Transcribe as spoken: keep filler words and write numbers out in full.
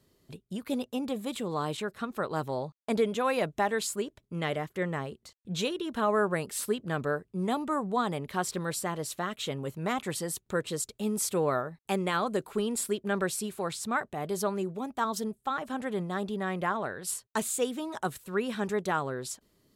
you can individualize your comfort level and enjoy a better sleep night after night. J D Power ranks Sleep Number number one in customer satisfaction with mattresses purchased in-store. And now the Queen Sleep Number C four Smart Bed is only one thousand five hundred ninety-nine dollars, a saving of three hundred dollars.